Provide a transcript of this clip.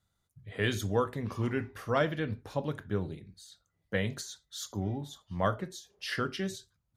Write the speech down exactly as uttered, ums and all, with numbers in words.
His work included private and public buildings, banks, schools, markets, churches.